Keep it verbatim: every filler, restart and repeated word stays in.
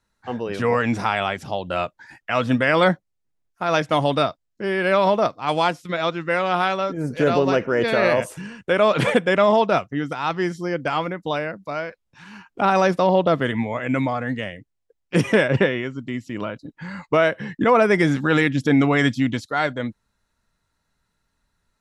Unbelievable. Jordan's highlights hold up. Elgin Baylor highlights don't hold up. They don't hold up. I watched some Elgin Baylor highlights. He's dribbling like, like Ray yeah, Charles. They don't. They don't hold up. He was obviously a dominant player, but the highlights don't hold up anymore in the modern game. Yeah, he is a D C legend. But you know what I think is really interesting, the way that you describe them.